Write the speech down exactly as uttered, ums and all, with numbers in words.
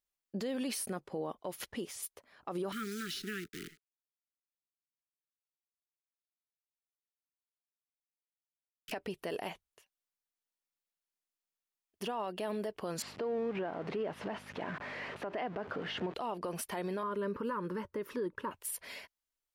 Du lyssnar på Off-Pist av Johanna Schreiber. Kapitel ett. Dragande på en stor röd resväska satte Ebba kurs mot avgångsterminalen på Landvetter flygplats,